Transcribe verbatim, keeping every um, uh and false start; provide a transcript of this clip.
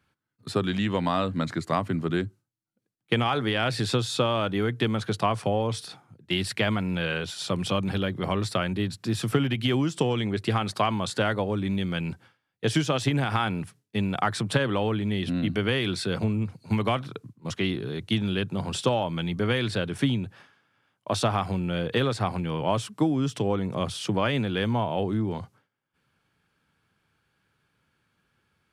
Så er det lige, hvor meget man skal straffe inden for det? Generelt vil jeg sige, så, så er det jo ikke det, man skal straffe hårdest. Det skal man øh, som sådan heller ikke ved Holstein. Det, det selvfølgelig, det giver udstråling, hvis de har en stram og stærk overlinje, men jeg synes også, at hende her har en, en acceptabel overlinje i, mm. i bevægelse. Hun, hun vil godt måske give den lidt, når hun står, men i bevægelse er det fint. Og så har hun, øh, ellers har hun jo også god udstråling og suveræne lemmer og yver.